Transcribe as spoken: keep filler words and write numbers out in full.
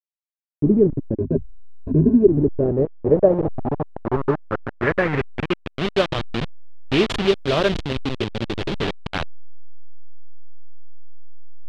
குடியரசுத் நிறுவியர்களுக்கான இரண்டாயிரத்தி இரண்டாயிரத்தி மூன்றாம் ஆண்டில் தேசிய பிளாரன்ஸ் நைட்டிங்கேல்